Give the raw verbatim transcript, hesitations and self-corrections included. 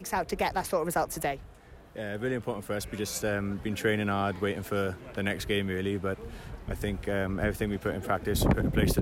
out to get that sort of result today? Yeah, really important for us. We just um, been training hard, waiting for the next game really, but I think um, everything we put in practice, we put in place today.